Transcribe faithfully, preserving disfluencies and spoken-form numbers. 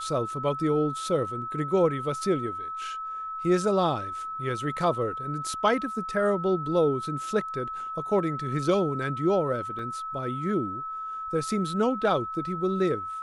self about the old servant Grigory Vasilyevich. He is alive, he has recovered, and in spite of the terrible blows inflicted, according to his own and your evidence, by you, there seems no doubt that he will live.